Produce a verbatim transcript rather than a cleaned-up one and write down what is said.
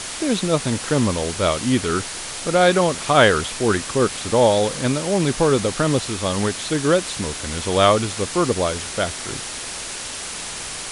There's nothing criminal about either, but I don't hire sporty clerks at all, and the only part of the premises on which cigarette smoking is allowed is the fertilizer factory.